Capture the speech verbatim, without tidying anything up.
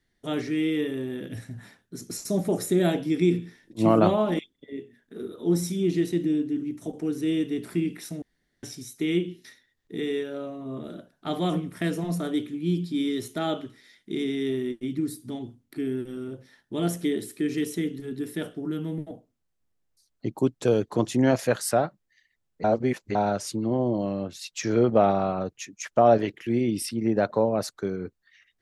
encourager, euh, sans forcer à guérir, tu Voilà. vois. Et, et, euh, aussi, j'essaie de, de lui proposer des trucs sans insister et euh, avoir une présence avec lui qui est stable et, et douce. Donc, euh, voilà ce que, ce que j'essaie de, de faire pour le moment. Écoute, euh, continue à faire ça. Ah oui, bah, sinon, euh, si tu veux, bah, tu, tu parles avec lui et s'il est d'accord à ce que